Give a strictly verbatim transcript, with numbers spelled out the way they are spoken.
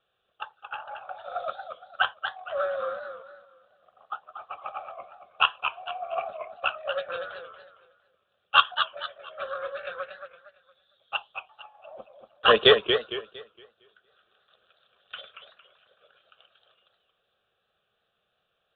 Take it. Take it. Take it.